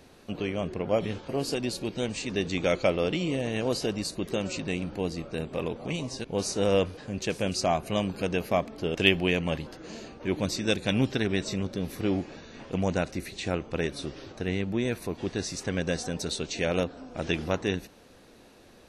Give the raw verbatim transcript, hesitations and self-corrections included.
Ion, probabil, o să discutăm și de gigacalorie, o să discutăm și de impozite pe locuințe, o să începem să aflăm că de fapt trebuie mărit. Eu consider că nu trebuie ținut în frâu în mod artificial prețul. Trebuie făcute sisteme de asistență socială adecvate